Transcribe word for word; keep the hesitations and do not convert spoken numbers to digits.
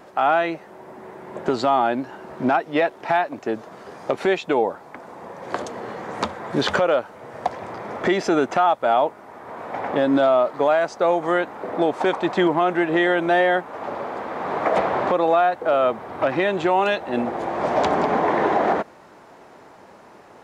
I designed, not yet patented, a fish door. Just cut a piece of the top out and uh, glassed over it, a little fifty-two hundred here and there. Put a, lat, uh, a hinge on it and